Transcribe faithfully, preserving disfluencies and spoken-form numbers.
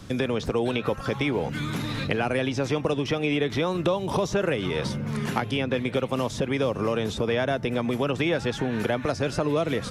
de nuestro único objetivo. En la realización, producción y dirección, don José Reyes. Aquí ante el micrófono servidor Lorenzo de Ara. Tengan muy buenos días, es un gran placer saludarles.